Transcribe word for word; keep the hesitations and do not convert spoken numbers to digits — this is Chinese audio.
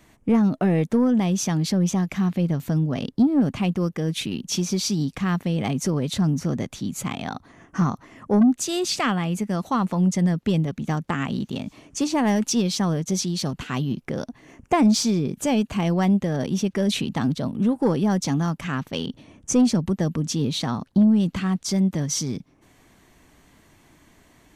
让耳朵来享受一下咖啡的氛围，因为有太多歌曲其实是以咖啡来作为创作的题材哦。好，我们接下来这个画风真的变得比较大一点，接下来要介绍的这是一首台语歌，但是在台湾的一些歌曲当中，如果要讲到咖啡，这一首不得不介绍，因为它真的是